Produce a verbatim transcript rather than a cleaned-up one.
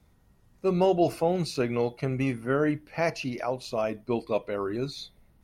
The mobile phone signal can be very patchy outside built-up areas.